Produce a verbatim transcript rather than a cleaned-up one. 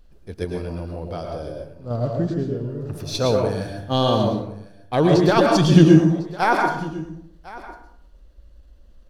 if they want to know more about that. No, I appreciate that, man. For sure, man. Um, I reached out to you after.